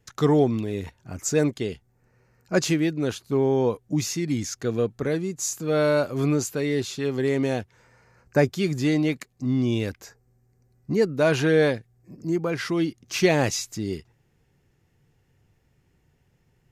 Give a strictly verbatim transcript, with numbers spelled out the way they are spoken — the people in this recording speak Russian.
скромные оценки, очевидно, что у сирийского правительства в настоящее время таких денег нет. Нет даже небольшой части